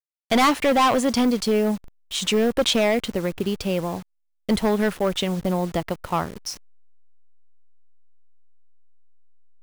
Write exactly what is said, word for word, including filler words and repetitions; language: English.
And after that was attended to, she drew up a chair to the rickety table and told her fortune with an old deck of cards.